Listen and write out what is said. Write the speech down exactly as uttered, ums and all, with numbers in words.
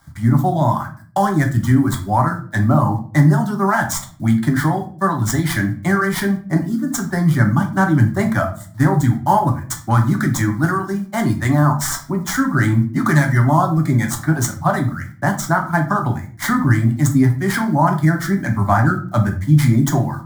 beautiful lawn. All you have to do is water and mow, and they'll do the rest. Weed control, fertilization, aeration, and even some things you might not even think of. They'll do all of it, while you could do literally anything else. With TruGreen, you could have your lawn looking as good as a putting green. That's not hyperbole. TruGreen is the official lawn care treatment provider of the P G A Tour.